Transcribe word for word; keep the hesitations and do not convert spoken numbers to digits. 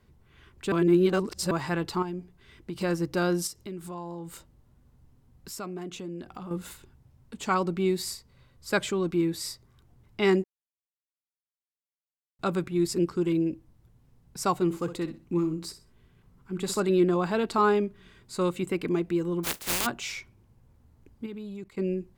joining it so ahead of time, because it does involve some mention of child abuse, sexual abuse, and of abuse, including self-inflicted wounds. I'm just letting you know ahead of time, so if you think it might be a little bit too much, maybe you can